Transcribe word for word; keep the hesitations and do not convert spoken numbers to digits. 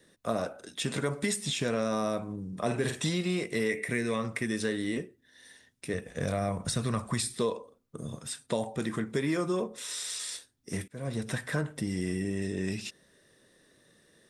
Allora, centrocampisti c'era mh, Albertini e credo anche Desailly, che era stato un acquisto eh, top di quel periodo. E però gli attaccanti